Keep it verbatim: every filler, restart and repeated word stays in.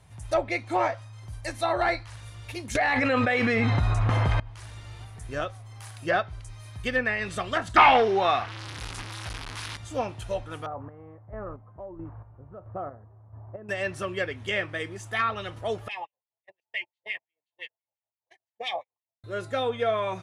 Don't get caught. It's all right. Keep dragging him, baby. Yep. Yep. Get in the end zone. Let's go. That's what I'm talking about, man. Aaron Coley the third in the end zone yet again, baby. Styling and profiling in the state championship. Let's go. Let's go, y'all.